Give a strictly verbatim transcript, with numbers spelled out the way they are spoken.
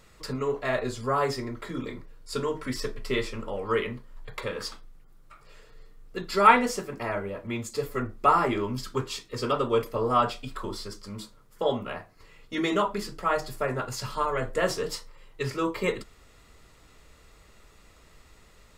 to no air is rising and cooling, so no precipitation or rain occurs. The dryness of an area means different biomes, which is another word for large ecosystems, form there. You may not be surprised to find that the Sahara Desert is located